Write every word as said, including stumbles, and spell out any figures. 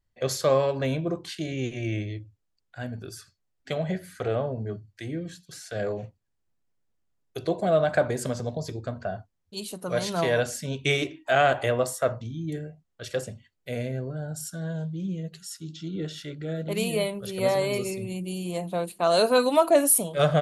Eu só lembro que. Ai, meu Deus. Tem um refrão, meu Deus do céu. Eu tô com ela na cabeça, mas eu não consigo cantar. Ixi, eu Eu também acho que era não. assim. E, ah, ela sabia. Acho que é assim. Ela sabia que esse dia chegaria. Iria Acho que é mais ou enviar, menos ele assim. iria pra onde cala. Alguma coisa assim.